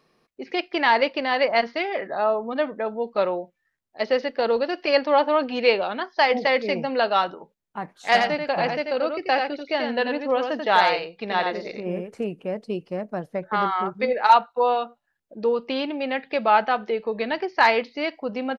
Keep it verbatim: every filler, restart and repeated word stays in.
इसके किनारे किनारे ऐसे अ, मतलब वो करो, ऐसे ऐसे करोगे तो तेल थोड़ा थोड़ा गिरेगा ना, साइड साइड से ओके। एकदम लगा दो। अच्छा ऐसे क- ऐसे करो कि ताकि उसके अंदर भी थोड़ा सा जाए किनारे से। ओके, ठीक है ठीक है, परफेक्ट है हाँ, बिल्कुल भी। फिर आप अ, दो तीन मिनट के बाद आप देखोगे ना कि साइड से खुद ही